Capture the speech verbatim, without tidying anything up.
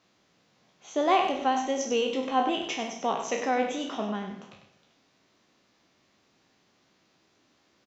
Select the fastest way to Public Transport Security Command.